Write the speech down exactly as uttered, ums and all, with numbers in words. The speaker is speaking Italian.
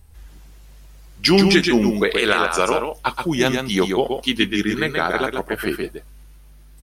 Giunge dunque e Lazzaro, a cui Antioco chiede di rinnegare la propria fede.